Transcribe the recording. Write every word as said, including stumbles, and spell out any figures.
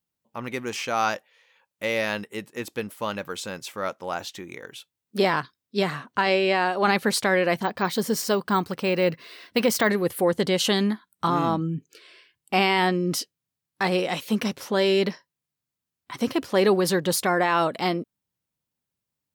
I'm gonna give it a shot, and it it's been fun ever since throughout the last two years. Yeah. Yeah, I uh, when I first started, I thought, gosh, this is so complicated. I think I started with fourth edition, um, mm. and I, I think I played, I think I played a wizard to start out, and